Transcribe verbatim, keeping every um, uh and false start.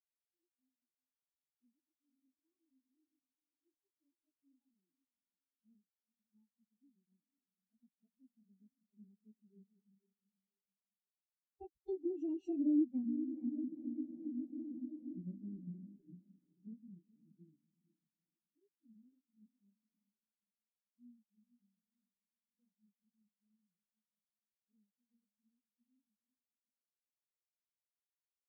В ближайшее время, да.